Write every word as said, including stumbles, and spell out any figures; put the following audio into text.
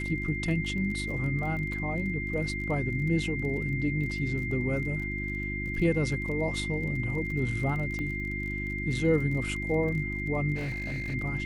lofty pretensions of a mankind oppressed by the miserable indignities of the weather, appeared as a colossal and hopeless vanity, deserving of scorn, wonder, and compassion.